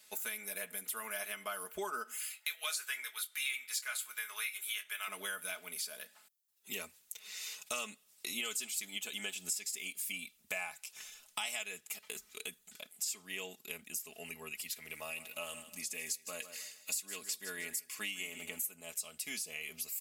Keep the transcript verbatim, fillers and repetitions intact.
thing that had been thrown at him by a reporter, it was a thing that was being discussed within the league, and he had been unaware of that when he said it. Yeah. Um, you know, it's interesting. You, t- you mentioned the six to eight feet back. I had a, a, a surreal is the only word that keeps coming to mind um, these days, but a surreal experience pregame against the Nets on Tuesday. It was the